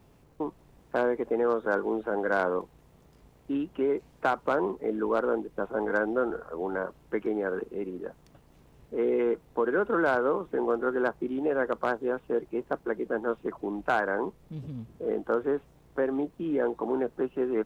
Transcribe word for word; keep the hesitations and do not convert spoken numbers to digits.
cada vez que tenemos algún sangrado y que tapan el lugar donde está sangrando alguna pequeña herida. Eh, por el otro lado, se encontró que la aspirina era capaz de hacer que estas plaquetas no se juntaran, uh-huh. entonces permitían como una especie de